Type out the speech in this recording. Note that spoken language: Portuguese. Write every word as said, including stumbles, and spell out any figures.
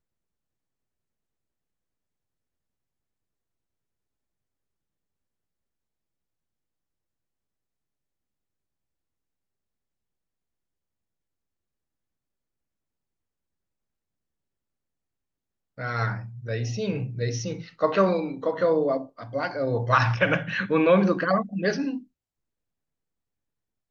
Ah, daí sim, daí sim. Qual que é o, qual que é o, a, a placa, o placa, né? O nome do carro mesmo?